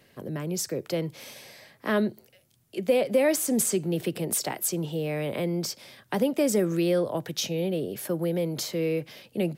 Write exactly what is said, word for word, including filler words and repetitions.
the manuscript. And um, there there are some significant stats in here, and, and I think there's a real opportunity for women to, you know,